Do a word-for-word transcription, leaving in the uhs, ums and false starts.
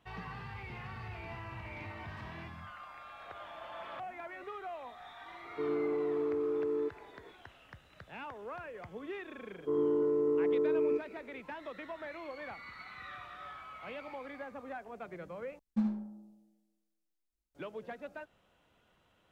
¡Oiga, bien duro! ¡All right, a huir! Aquí está la muchacha gritando, tipo menudo, mira. Oye, cómo grita esa muchacha. ¿Cómo está, Tino? ¿Todo bien? Los muchachos están...